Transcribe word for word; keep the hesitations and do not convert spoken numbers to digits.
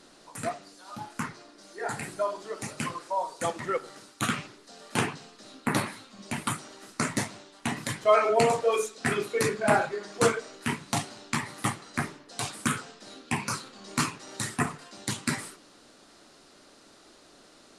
Yeah, it's double dribble. That's what we're calling it, double dribble. Try to warm up those, those finger pads. Get them quick.